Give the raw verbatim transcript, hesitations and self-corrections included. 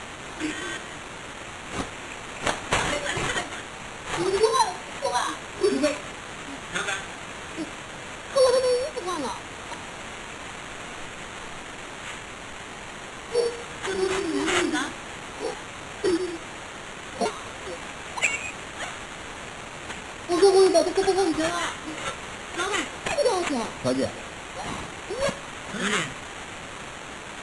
小姐。